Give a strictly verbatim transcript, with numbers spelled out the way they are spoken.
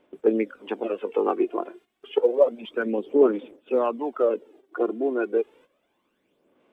permic începând de săptămâna viitoare. Și-au luat niște măsuri să aducă cărbune de